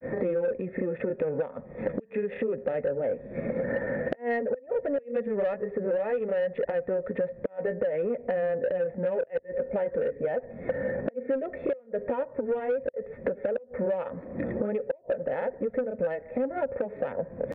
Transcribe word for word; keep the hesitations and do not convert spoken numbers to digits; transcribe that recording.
still if you shoot the RAW, which you should, by the way. And when you open your image in RAW, this is a RAW image I took just the other day, and there's no edit applied to it yet. And if you look here on the top right, it's develop RAW. When you open that, you can apply camera profile.